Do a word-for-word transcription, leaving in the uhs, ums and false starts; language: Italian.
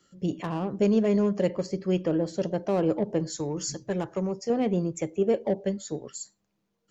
B A veniva inoltre costituito l'Osservatorio Open Source per la promozione di iniziative open source.